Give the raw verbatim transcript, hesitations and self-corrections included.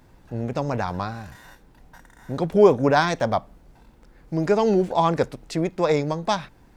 มึงไม่ต้องมาดราม่ามึงก็พูดกับกูได้แต่แบบมึงก็ต้อง move on กับชีวิตตัวเองบ้างป่ะ